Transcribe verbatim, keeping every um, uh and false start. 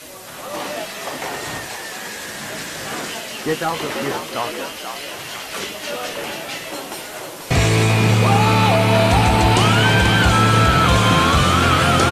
Get out of here, doctor.